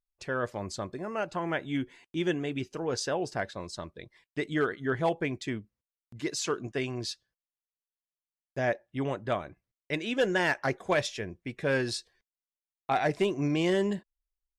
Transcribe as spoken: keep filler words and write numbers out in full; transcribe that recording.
tariff on something. I'm not talking about you even maybe throw a sales tax on something, that you're you're helping to get certain things that you want done. And even that I question, because I, I think men